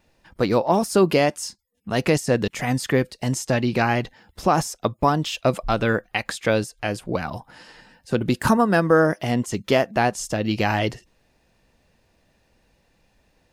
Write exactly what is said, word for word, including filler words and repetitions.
But you'll also get, like I said, the transcript and study guide, plus a bunch of other extras as well. So to become a member and to get that study guide,